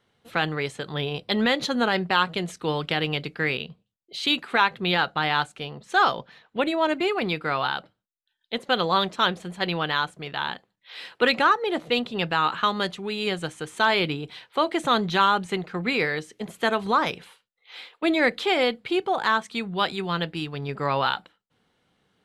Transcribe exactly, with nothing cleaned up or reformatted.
friend recently and mentioned that I'm back in school getting a degree. She cracked me up by asking, "So, what do you want to be when you grow up?" It's been a long time since anyone asked me that. But it got me to thinking about how much we as a society focus on jobs and careers instead of life. When you're a kid, people ask you what you want to be when you grow up.